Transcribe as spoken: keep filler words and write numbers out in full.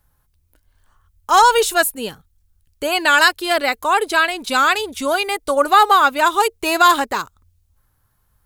અવિશ્વસનીય! તે નાણાકીય રેકોર્ડ જાણે જાણી જોઈને તોડવામાં આવ્યા હોય તેવા હતા!